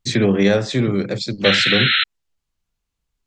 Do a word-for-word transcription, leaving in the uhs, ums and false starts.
sur le Real, sur le F C de Barcelone.